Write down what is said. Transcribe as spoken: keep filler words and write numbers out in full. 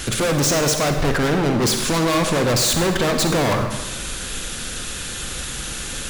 It fed the satisfied Pickering and was flung off like a smoked-out cigar.